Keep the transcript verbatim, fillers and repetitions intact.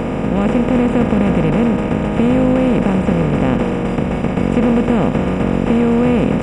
워싱턴에서 보내드리는 브이오에이 방송입니다. 지금부터 브이오에이